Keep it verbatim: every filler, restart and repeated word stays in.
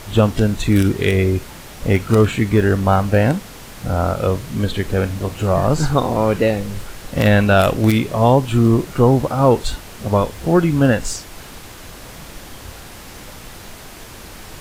jumped into a a grocery getter mom van uh, of Mister Kevin Hinkle Draws. Oh, dang. And uh, we all drew, drove out about forty minutes